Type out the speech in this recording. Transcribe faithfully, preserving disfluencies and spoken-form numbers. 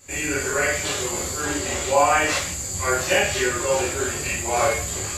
Either direction, going thirty feet wide. Our tent here is only thirty feet wide.